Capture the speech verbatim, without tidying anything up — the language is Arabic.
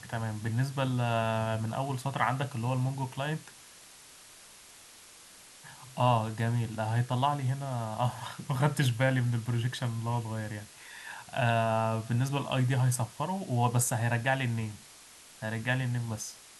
تمام. بالنسبة ل- من أول سطر عندك اللي هو المونجو كلاينت. اه جميل، لا هيطلع لي هنا اه ما خدتش بالي من البروجيكشن اللي هو اتغير يعني. آه بالنسبة للاي دي هيصفره هو بس، هيرجع لي النيم، هيرجع لي النيم بس.